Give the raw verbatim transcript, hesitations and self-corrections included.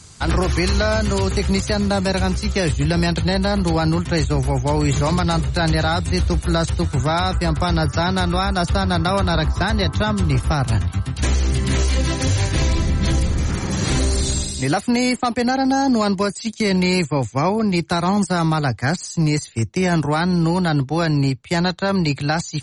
Andro Velona no teknisianina miaraka amintsika Jules Miandrinaina no an'olotra izao vaovao izao manandotra ny arabe topola sy topovavy ampanajana no anasananao anarak'izany hatramin'ny farany. Ny lafiny fampianarana no anomboantsika ny vaovao ny taranja malagasy ny S V T androany no nanomboan'ny mpianatra amin'ny kilasy